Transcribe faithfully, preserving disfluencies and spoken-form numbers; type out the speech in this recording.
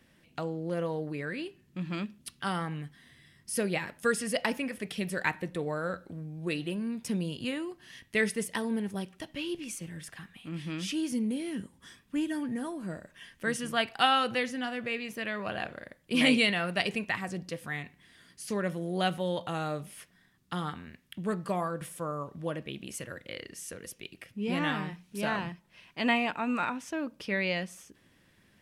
a little weary. Mm-hmm. Um, so yeah, versus I think if the kids are at the door waiting to meet you, there's this element of like, the babysitter's coming. Mm-hmm. She's new. We don't know her. Versus mm-hmm. like, oh, there's another babysitter, whatever. Right. You know, that I think that has a different sort of level of um, regard for what a babysitter is, so to speak. Yeah, you know? Yeah. So. And I, I'm also curious,